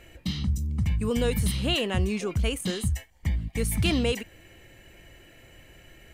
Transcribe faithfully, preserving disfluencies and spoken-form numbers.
You will notice hair in unusual places. Your skin may be